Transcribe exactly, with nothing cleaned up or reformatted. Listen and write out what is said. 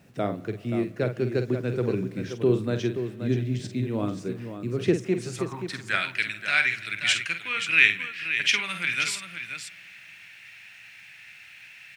там, какие, как, как быть на этом рынке, что значит юридические нюансы. И вообще скепсис вокруг тебя, комментарии, которые пишут, какое Грэмми, о чем она говорит?